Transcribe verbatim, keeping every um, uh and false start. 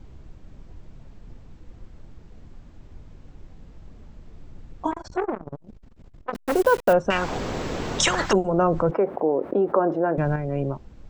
あ、そうなの？それだったらさ、京都もなんか結構いい感じなんじゃないの今。